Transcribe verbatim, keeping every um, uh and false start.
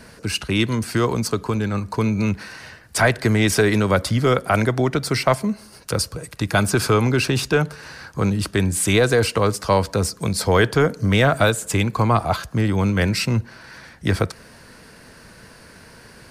bestreben, für unsere Kundinnen und Kunden zeitgemäße, innovative Angebote zu schaffen. Das prägt die ganze Firmengeschichte. Und ich bin sehr, sehr stolz darauf, dass uns heute mehr als zehn Komma acht Millionen Menschen ihr Vertrauen